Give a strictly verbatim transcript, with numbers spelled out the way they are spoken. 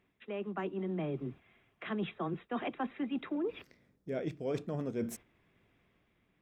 Schlägen bei Ihnen melden. Kann ich sonst noch etwas für Sie tun? Ja, ich bräuchte noch ein Rezept.